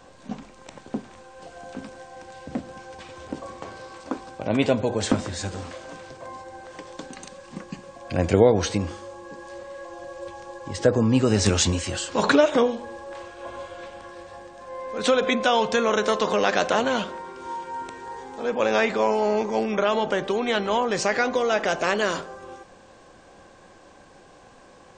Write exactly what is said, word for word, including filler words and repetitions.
Para mí tampoco es fácil, Saturn. Me la entregó Agustín. Y está conmigo desde los inicios. Pues claro. Por eso le pintan a usted los retratos con la katana. No le ponen ahí con, con un ramo petunias, no. Le sacan con la katana.